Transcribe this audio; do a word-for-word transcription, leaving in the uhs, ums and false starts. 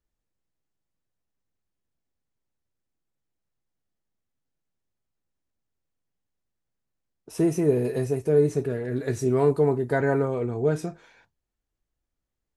Sí, sí, de- esa historia dice que el, el Simón como que carga lo- los huesos.